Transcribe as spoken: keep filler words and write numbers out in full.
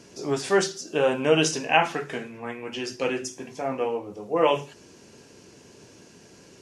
It was first uh, noticed in African languages, but it's been found all over the world.